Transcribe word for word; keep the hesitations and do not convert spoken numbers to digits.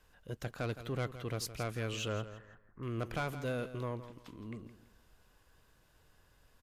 Taka lektura, która sprawia, że naprawdę no,